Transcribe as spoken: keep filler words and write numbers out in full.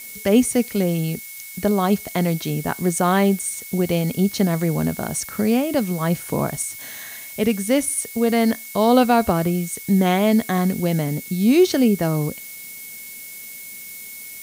basically the life energy that resides within each and every one of us, creative life force. It exists within all of our bodies, men and women. Usually though,